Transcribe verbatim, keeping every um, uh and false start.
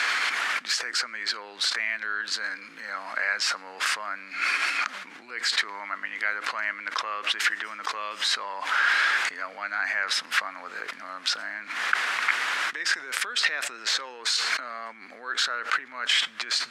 just take some of these old standards and, you know, add some little fun licks to them. I mean, you got to play them in the clubs if you're doing the clubs, so, you know, why not have some fun with it, you know what I'm saying? Basically, the first half of the solo um, works out of pretty much just